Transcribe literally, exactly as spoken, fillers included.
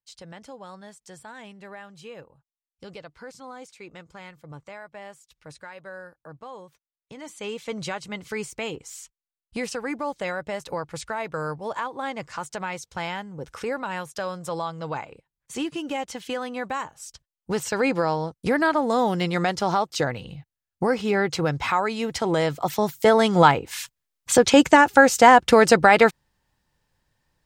to mental wellness designed around you. You'll get a personalized treatment plan from a therapist, prescriber, or both in a safe and judgment-free space. Your Cerebral therapist or prescriber will outline a customized plan with clear milestones along the way, so you can get to feeling your best. With Cerebral, you're not alone in your mental health journey. We're here to empower you to live a fulfilling life. So take that first step towards a brighter